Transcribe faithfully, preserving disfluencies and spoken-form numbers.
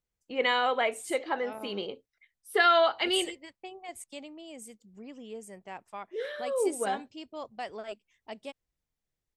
you know, like to come and oh. see me. So, I mean, see, the thing that's getting me is it really isn't that far. No. Like to some people, but like, again,